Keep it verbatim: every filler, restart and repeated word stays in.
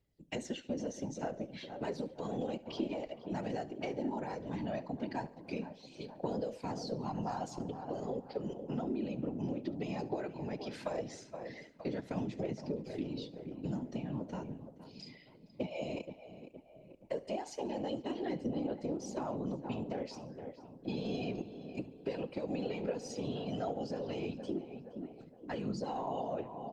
essas coisas assim, sabe? Mas o pão é que, é, na verdade, é demorado, mas não é complicado, porque quando eu faço a massa do pão, que eu não me lembro muito bem agora como é que faz, porque já faz uns meses que eu fiz, não tenho anotado. É, eu tenho assim, né, da internet, né? Eu tenho salvo no Pinterest, e pelo que eu me lembro assim, não usa leite, aí usa óleo,